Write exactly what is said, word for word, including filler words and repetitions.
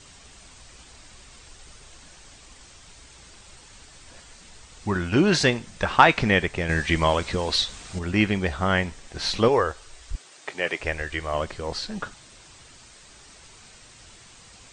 We're losing the high kinetic energy molecules. We're leaving behind the slower kinetic energy molecules.